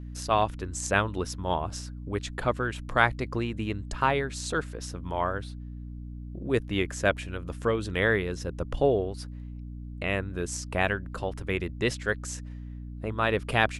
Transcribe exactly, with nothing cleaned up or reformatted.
soft and soundless moss, which covers practically the entire surface of Mars, with the exception of the frozen areas at the poles and the scattered cultivated districts. They might have captured